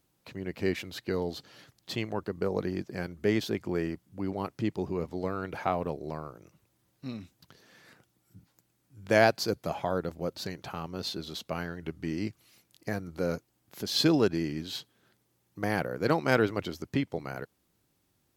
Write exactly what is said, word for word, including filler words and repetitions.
communication skills, teamwork ability, and basically we want people who have learned how to learn. Hmm. That's at the heart of what Saint Thomas is aspiring to be, and the facilities matter. They don't matter as much as the people matter.